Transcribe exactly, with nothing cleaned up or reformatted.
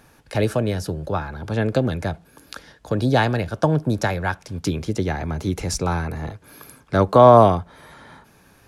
แคลิฟอร์เนียสูงกว่านะเพราะฉะนั้นก็เหมือนกับคนที่ย้ายมาเนี่ยก็ต้องมีใจรักจริงๆที่จะย้ายมาที่ Tesla นะฮะแล้วก็